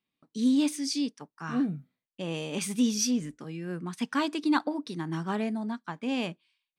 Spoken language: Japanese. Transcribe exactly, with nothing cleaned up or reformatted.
イーエスジー とか、うんえー エスディージーズ という、まあ、世界的な大きな流れの中で、